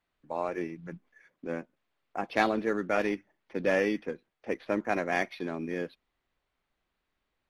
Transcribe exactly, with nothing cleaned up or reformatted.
body. But the I challenge everybody today to take some kind of action on this.